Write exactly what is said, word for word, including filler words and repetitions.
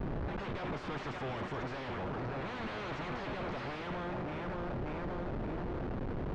pick up a Swisher form, for example. We know if you pick up the hammer, hammer, hammer,